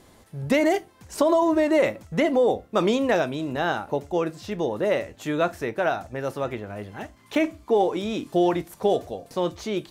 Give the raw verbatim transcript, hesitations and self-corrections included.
でね、その上で、でも、まあ、みんながみんな国公立志望で中学生から目指すわけじゃないじゃない？結構いい公立高校、その地域